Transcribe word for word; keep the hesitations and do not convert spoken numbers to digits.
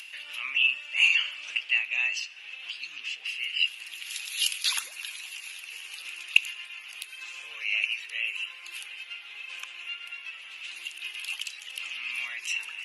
I mean, damn, look at that, guys. Beautiful fish. Oh, yeah, he's ready. One more time.